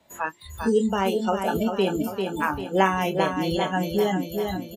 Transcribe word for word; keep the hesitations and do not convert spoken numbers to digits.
พื้นใบเขาจะไม่เป็นลายแบบนี้นะคะเพื่อน